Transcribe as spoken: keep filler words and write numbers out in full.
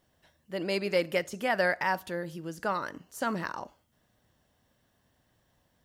that maybe they'd get together after he was gone, somehow.